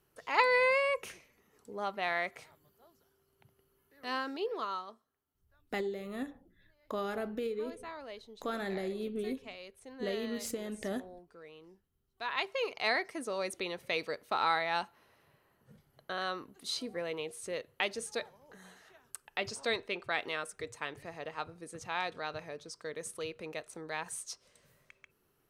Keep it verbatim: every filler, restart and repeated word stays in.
Eric! Love Eric. Uh, meanwhile... Balenga, Kora Bidi, Kona Laibi, okay. It's in the, Laibi Center. Small green. But I think Eric has always been a favorite for Arya. Um, she really needs to... I just don't... I just don't think right now is a good time for her to have a visitor. I'd rather her just go to sleep and get some rest.